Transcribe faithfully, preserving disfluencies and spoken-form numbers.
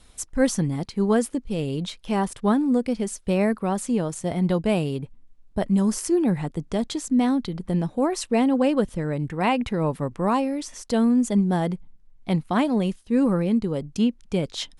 Personette, who was the page, cast one look at his fair Graciosa and obeyed. But no sooner had the Duchess mounted than the horse ran away with her and dragged her over briars, stones, and mud, and finally threw her into a deep ditch.